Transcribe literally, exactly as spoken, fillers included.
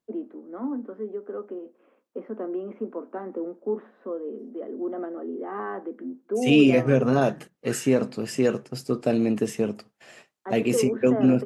espíritu, ¿no? Entonces yo creo que eso también es importante, un curso de, de alguna manualidad, de Sí, es pintura. verdad, es cierto, es cierto, es totalmente cierto. ¿A Hay ti que te siempre gusta uno